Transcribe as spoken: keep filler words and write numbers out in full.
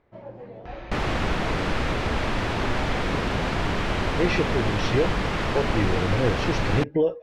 Eixa producció pot viure de manera sostenible